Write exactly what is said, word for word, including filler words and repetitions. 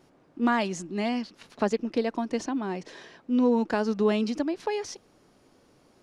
mais, né? Fazer com que ele aconteça mais. No caso do Andy também foi assim.